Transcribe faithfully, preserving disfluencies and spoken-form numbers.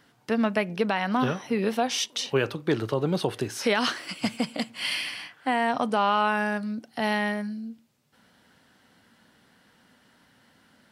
med begge beina, ja. Huet først. Og jeg tok bildet av det med softis. Ja. Og da... Eh,